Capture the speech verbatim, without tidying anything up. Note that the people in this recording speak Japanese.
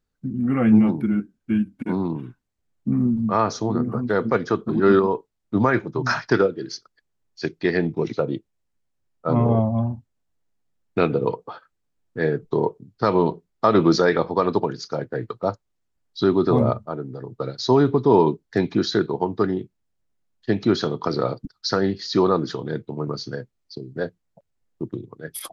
ぐらいになってるって言って、うん。うん。うん、ああ、そうなんだ。じゃあ、やっそういう話。ぱりちょっといろいうんろうまいことを書いてるわけですよね。設計変更したり、ああの、あ、なんだろう。えっと、多分、ある部材が他のところに使えたりとか、そういうことはい。があるんだろうから、そういうことを研究してると、本当に研究者の数はたくさん必要なんでしょうね、と思いますね。そういうね、部分をね。